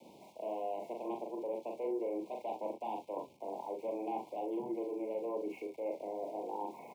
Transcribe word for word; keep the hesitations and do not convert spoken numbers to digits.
eh, sempre dal nostro punto di vista tendente che ha portato eh, ai giorni nostri, al luglio duemiladodici, che eh, la